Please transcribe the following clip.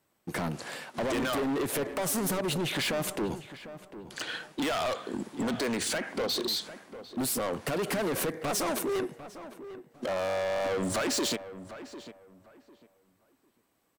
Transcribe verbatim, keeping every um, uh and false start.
kann. Aber genau. Mit den Effektbasis habe ich nicht geschafft, du. Ja, mit den Effektbasis. Kann ich keinen Effektbass aufnehmen? Äh, weiß ich nicht.